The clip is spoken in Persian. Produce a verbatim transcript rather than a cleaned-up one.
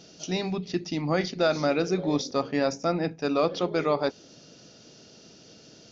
اصل این بود که تیم‌هایی که در معرض گستاخی هستند اطلاعات را به راحتی